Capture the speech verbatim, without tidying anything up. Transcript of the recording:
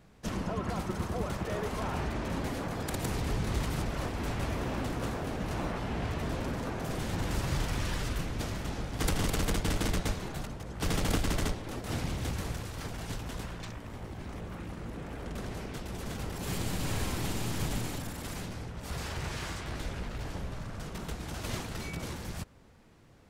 Helicopter support standing by.